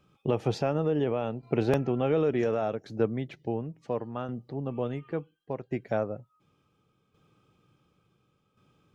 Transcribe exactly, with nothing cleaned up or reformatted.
La façana de llevant presenta una galeria d'arcs de mig punt formant una bonica porticada.